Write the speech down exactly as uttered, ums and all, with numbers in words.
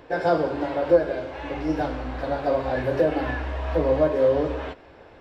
นะครับผมทางเราด้วยแต่เมื่อกี้ทางคณะกรรมการเขาแจ้งมาเขาบอกว่าเดี๋ยว